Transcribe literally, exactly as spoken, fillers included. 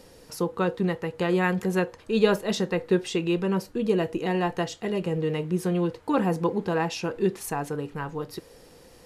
szokkal, tünetekkel jelentkezett, így az esetek többségében az ügyeleti ellátás elegendőnek bizonyult, kórházba utalásra öt százaléknál volt szükség.